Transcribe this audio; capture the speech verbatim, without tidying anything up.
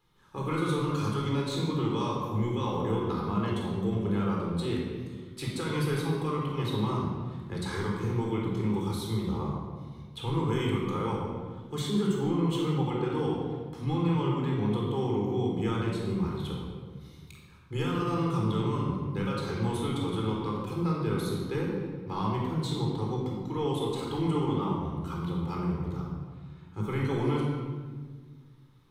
아, 그래서 저는 가족이나 친구들과 공유가 어려운 나만의 전공 분야라든지 직장에서의 성과를 통해서만 자유롭게 행복을 느끼는 것 같습니다. 저는 왜 이럴까요? 뭐 심지어 좋은 음식을 먹을 때도 부모님 얼굴이 먼저 떠오르고 미안해지니 말이죠. 미안하다는 감정은 내가 잘못을 저질렀다고 판단되었을 때 마음이 편치 못하고 부끄러워서 자동적으로 나오는 감정 반응입니다. 그러니까 오늘